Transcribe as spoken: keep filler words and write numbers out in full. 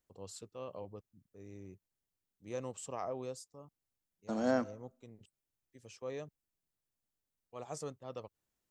متوسطة أو بت... بي- بينمو بسرعة قوي يا اسطى. تمام. يعني ممكن خفيفة شوية، وعلى حسب انت هدفك.